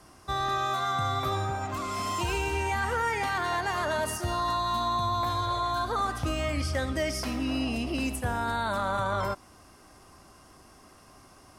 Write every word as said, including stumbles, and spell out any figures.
天上的西藏。